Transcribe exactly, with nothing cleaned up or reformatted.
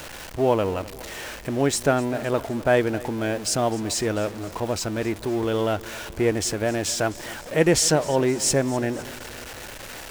puolella. Ja muistan elokuun päivinä, kun me saavumme siellä kovassa merituulella, pienessä veneessä. Edessä oli semmoinen